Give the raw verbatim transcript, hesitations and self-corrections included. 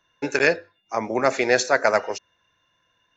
centre amb una finestra a cada costat.